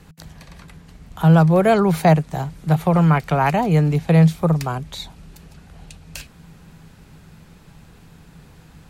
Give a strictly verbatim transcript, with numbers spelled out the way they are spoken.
Elabora l'oferta de forma clara i en diferents formats.